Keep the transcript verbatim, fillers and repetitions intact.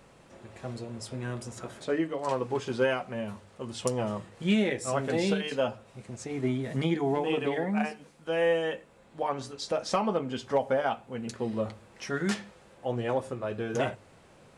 It comes on the swing arms and stuff. So you've got one of the bushes out now of the swing arm. Yes, I indeed. can see the you can see the needle roller needle, bearings. And they're ones that start. Some of them just drop out when you pull the. True. On the Elephant, they do that. Yeah.